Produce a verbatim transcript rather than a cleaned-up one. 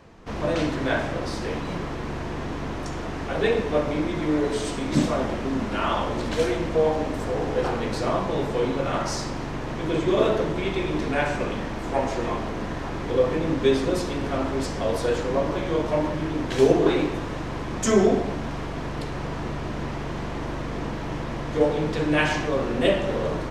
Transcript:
on an international stage. I think what B B University is trying to do now is very important for, as an example for even us, because you are competing internationally from Sri Lanka. You are winning business in countries outside Sri Lanka. You are contributing globally to your international network